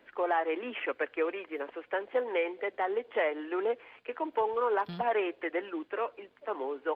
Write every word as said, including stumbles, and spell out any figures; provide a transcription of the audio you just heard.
scolare liscio, perché origina sostanzialmente dalle cellule che compongono la parete dell'utero, il famoso